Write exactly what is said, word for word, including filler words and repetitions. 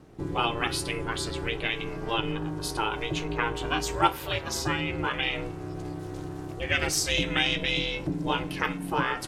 while resting versus regaining one at the start of each encounter. That's roughly the same. I mean, you're gonna see maybe one campfire